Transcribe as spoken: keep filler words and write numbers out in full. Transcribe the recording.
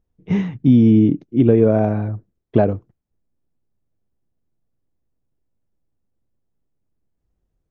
Y, y lo iba, claro,